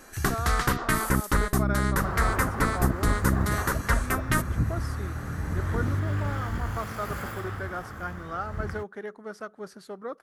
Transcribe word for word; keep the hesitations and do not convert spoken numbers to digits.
pra preparar essa maquininha que você falou. E tipo assim, depois eu dou uma, uma passada pra poder pegar as carnes lá, mas eu queria conversar com você sobre outra